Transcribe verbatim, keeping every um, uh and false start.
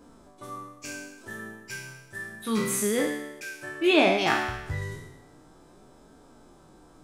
组词：月亮。